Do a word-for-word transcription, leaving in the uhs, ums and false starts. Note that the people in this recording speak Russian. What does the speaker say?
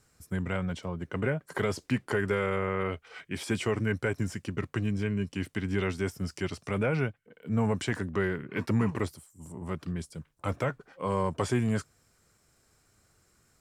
с ноября, начала декабря. Как раз пик, когда и все черные пятницы, киберпонедельники, и впереди рождественские распродажи. Ну, вообще, как бы, это мы просто в, в этом месте. А так, последние несколько